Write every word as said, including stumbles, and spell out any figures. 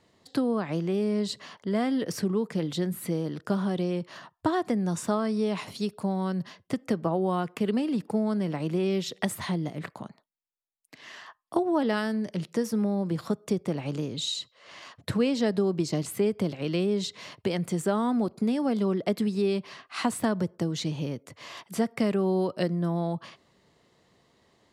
علاج للسلوك الجنسي القهري. بعض النصايح فيكن تتبعوها كرمال يكون العلاج أسهل لإلكن. أولاً التزموا بخطة العلاج، تواجدوا بجلسات العلاج بانتظام وتناولوا الأدوية حسب التوجيهات. تذكروا أنه